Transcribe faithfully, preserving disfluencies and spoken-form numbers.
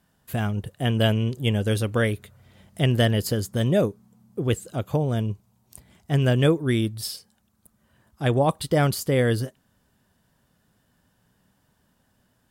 found. And then, you know, there's a break. And then it says the note with a colon. And the note reads, I walked downstairs